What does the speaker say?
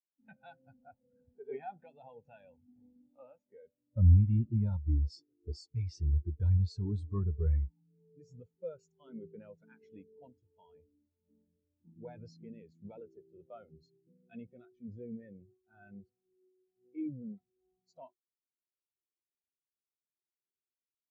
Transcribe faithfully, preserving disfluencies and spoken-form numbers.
We have got the whole tail. Oh, that's good. Immediately obvious, the spacing of the dinosaur's vertebrae. This is the first time we've been able to actually quantify where the skin is relative to the bones. And you can actually zoom in and even start